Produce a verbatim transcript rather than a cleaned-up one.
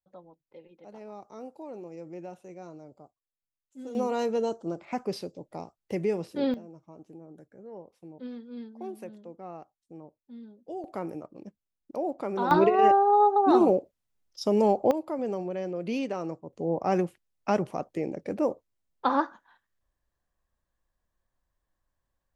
と思って見てた。あれはアンコールの呼び出しがなんか普通のライブだとなんか拍手とか手拍子みたいな感じなんだけど、うん、そのコンセプトがその、うん、狼なのね。狼の群れのその狼の群れのリーダーのことをアルフ、アルファっていうんだけど、あ